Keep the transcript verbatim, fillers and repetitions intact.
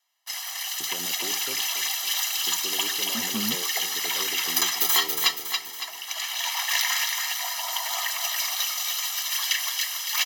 que se llama Curso, que tú lo viste más o menos el secretario del proyecto que